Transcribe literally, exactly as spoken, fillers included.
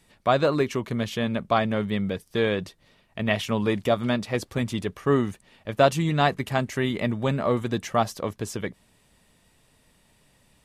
by the Electoral Commission by November third. A National-led government has plenty to prove if they're to unite the country and win over the trust of Pacific